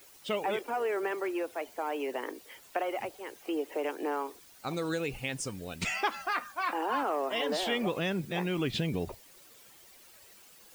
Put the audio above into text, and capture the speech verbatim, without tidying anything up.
So I would probably remember you if I saw you then, but I, I can't see you, so I don't know. I'm the really handsome one. Oh, and hello. single, and, and newly single.